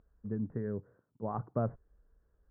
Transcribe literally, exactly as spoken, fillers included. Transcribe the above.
into Blockbuster